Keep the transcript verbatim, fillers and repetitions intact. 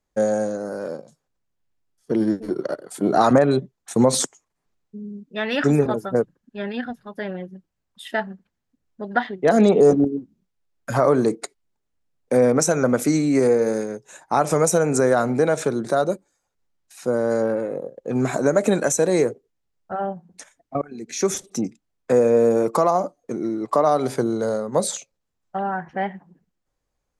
آه، في ال- في الأعمال في مصر. مم. يعني ايه دي من خصخصة؟ الأسباب. يعني ايه خصخصة يا مازن؟ مش فاهمة، وضح لي. يعني ال- هقول لك. آه، مثلا لما في آه، عارفة مثلا زي عندنا في البتاع ده، في المح... الأماكن الأثرية. اه. هقول لك، شفتي آه، قلعة القلعة اللي في ال- مصر. اه، عارفاها.